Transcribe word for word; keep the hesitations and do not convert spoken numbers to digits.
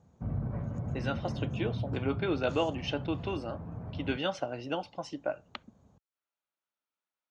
Les infrastructures sont développées aux abords du château Tauzin, qui devient sa résidence principale.